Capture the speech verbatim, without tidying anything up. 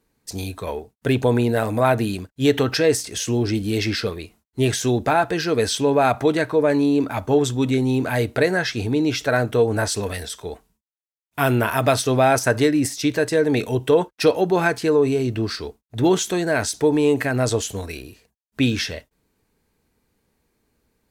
Pripomínal mladým, je to česť slúžiť Ježišovi. Nech sú pápežové slová poďakovaním a povzbudením aj pre našich ministrantov na Slovensku. Anna Abbasová sa delí s čitateľmi o to, čo obohatilo jej dušu. Dôstojná spomienka na zosnulých. Píše: